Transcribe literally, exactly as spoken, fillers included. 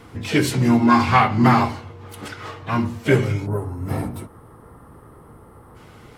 Kiss me on my hot mouth. I'm feeling romantic.